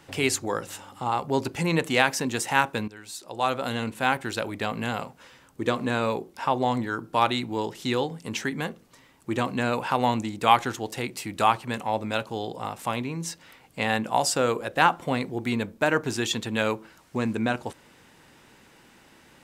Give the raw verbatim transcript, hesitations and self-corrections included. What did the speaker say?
case worth? Uh, well, depending if the accident just happened, there's a lot of unknown factors that we don't know. We don't know how long your body will heal in treatment. We don't know how long the doctors will take to document all the medical uh, findings. And also, at that point, we'll be in a better position to know when the medical